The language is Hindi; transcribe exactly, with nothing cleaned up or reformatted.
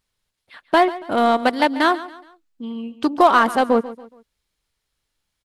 पर अ, मतलब ना हम्म, तुमको आशा बहुत